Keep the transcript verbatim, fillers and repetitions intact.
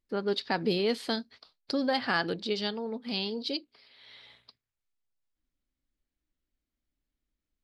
toda dor de cabeça, tudo dá errado. O dia já não, não rende.